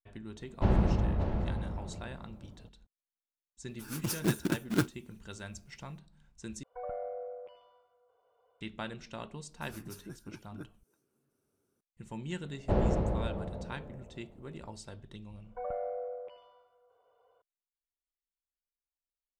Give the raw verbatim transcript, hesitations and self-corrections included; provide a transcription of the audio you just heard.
Bibliothek aufgestellt, die eine Ausleihe anbietet. Sind die Bücher der Teilbibliothek im Präsenzbestand, sind sie steht bei dem Status Teilbibliotheksbestand. Informiere dich in diesem Fall bei der Teilbibliothek über die Ausleihbedingungen.